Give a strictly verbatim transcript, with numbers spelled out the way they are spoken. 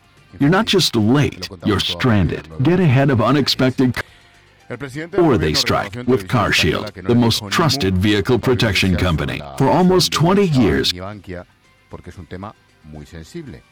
You're not just late, you're stranded. Get ahead of unexpected or they strike with CarShield, the most trusted vehicle protection company. For almost twenty years,